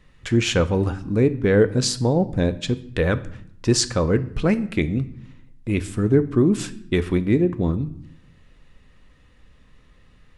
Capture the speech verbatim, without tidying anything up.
True Shovel laid bare a small patch of damp, discolored planking, a further proof, if we needed one,